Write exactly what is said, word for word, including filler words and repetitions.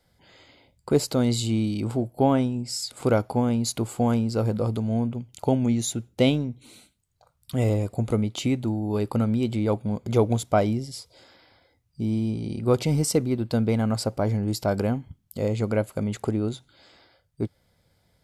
questões de vulcões, furacões, tufões ao redor do mundo, como isso tem é, comprometido a economia de, algum, de alguns países. E igual eu tinha recebido também na nossa página do Instagram, é, Geograficamente Curioso,